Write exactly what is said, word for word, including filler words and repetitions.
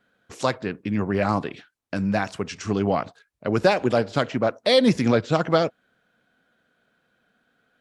reflected in your reality. And that's what you truly want. And with that, we'd like to talk to you about anything you'd like to talk about.